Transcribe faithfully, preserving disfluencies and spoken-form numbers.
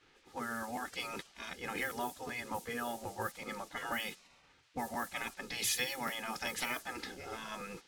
We're working, uh, you know, here locally in Mobile. We're working in Montgomery. We're working up in D C where, you know, things happen. Um,